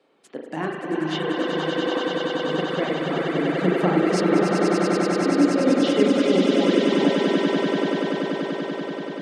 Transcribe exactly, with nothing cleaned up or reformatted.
The bathroom should the credit card confines